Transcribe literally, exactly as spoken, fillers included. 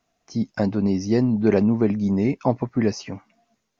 Partie indonésienne de la Nouvelle-Guinée en population.